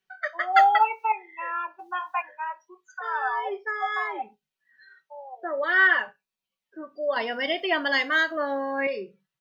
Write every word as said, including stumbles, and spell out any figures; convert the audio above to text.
โอ๊ย แต่งงาน กำลังแต่งงานชุดขาว ใช่ ๆ แต่ว่า คือกูอะยังไม่ได้เตรียมอะไรมากเลย